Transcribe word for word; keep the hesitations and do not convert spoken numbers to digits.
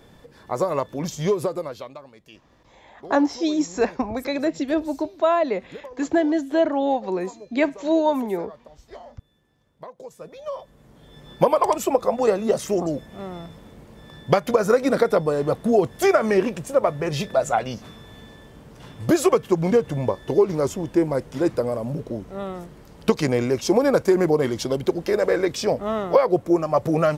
Азана на полиции, yo зада на жандарме ти. Анфиса, мы когда тебя покупали, ты с нами здоровалась, я помню. Мама, на кому макамбо я лия solo. Бatu bazalaki na kata ba ku tina Amérique, tina ba Belgique bazali. Biso batu to bunde tumba, to kolinga su te makila itanga na muku. To kene élection, mona na teme bona élection, na bito ko kene ba élection. Oya ko pona mapona.